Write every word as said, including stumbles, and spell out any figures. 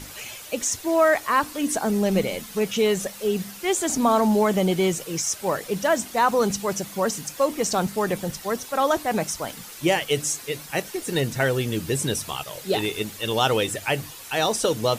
Explore Athletes Unlimited, which is a business model more than it is a sport. It does dabble in sports, of course. It's focused on four different sports, but I'll let them explain. Yeah, it's. It, I think it's an entirely new business model. Yeah. In, in, in a lot of ways. I I also love